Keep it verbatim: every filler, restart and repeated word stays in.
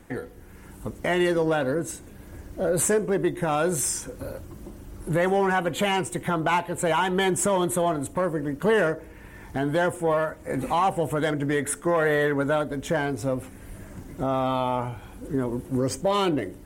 of any of the letters, uh, simply because uh, they won't have a chance to come back and say, I meant so and so, and it's perfectly clear, and therefore it's awful for them to be excoriated without the chance of uh, you know, responding.